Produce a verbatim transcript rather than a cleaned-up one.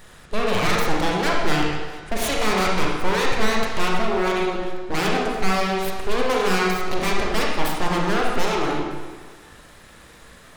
In the house and done nothing, for she got up at four o'clock every morning, lighted the fires, cleaned the house, and got the breakfast for her whole family.